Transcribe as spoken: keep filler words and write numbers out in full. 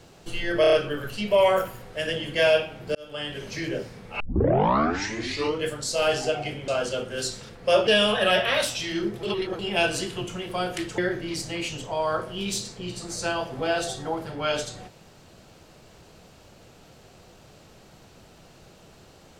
here by the river Kibar, and then you've got the land of Judah. Different sizes, I'm giving you size of this. But down, and I asked you, we'll be looking at Ezekiel twenty-five through twenty, where these nations are: east, east and south, west, north and west.